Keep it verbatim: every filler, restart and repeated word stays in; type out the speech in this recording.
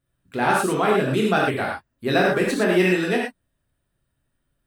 Class ரூமா இல்ல மீன் மார்க்கெட்டா? எல்லாரும் பெஞ்ச் மேல ஏறி நில்லுங்க.